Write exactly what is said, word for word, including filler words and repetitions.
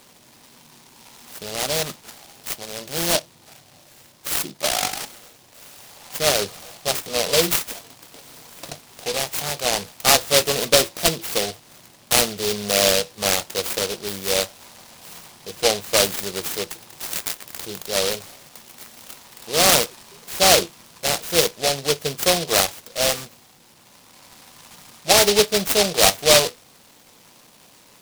Kemarin menyentuh nggak? Kita. Okay, definitely. Kurasakan. I've uh, done it in both pencil and in uh, marker so that we, uh, if one fades the other should keep going. Right, so that's it. One whip and tongue graft. Um, why the whip and tongue graft? Well,